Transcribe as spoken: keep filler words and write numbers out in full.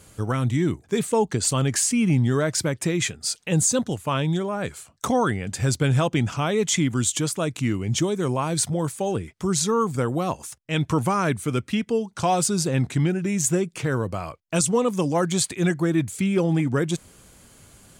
around you. They focus on exceeding your expectations and simplifying your life. Corient has been helping high achievers just like you enjoy their lives more fully, preserve their wealth, and provide for the people, causes, and communities they care about. As one of the largest integrated fee-only registries,